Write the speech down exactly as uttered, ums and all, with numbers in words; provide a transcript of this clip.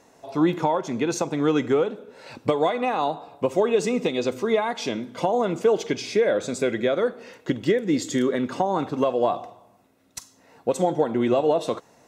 three cards and get us something really good. But right now, before he does anything, as a free action, Colin and Filch could share, since they're together, could give these two, and Colin could level up. What's more important? Do we level up so